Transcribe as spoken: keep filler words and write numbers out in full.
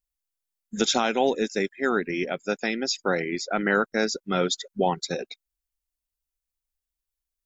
The title is a parody of the famous phrase America's Most Wanted.